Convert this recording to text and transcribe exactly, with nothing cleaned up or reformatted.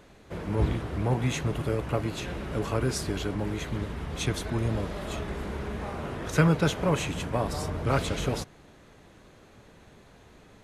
Mogli, mogliśmy tutaj odprawić Eucharystię, że mogliśmy się wspólnie modlić. Chcemy też prosić Was, bracia, siostry,